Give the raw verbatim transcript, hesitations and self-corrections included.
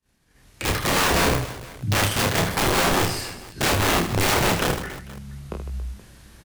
deux cent quatre-vingt-dix, la rue des Contemples.